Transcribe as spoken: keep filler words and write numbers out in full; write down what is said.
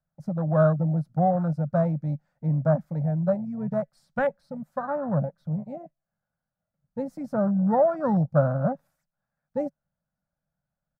to the world and was born as a baby in Bethlehem, then you would expect some fireworks, wouldn't you? This is a royal birth. This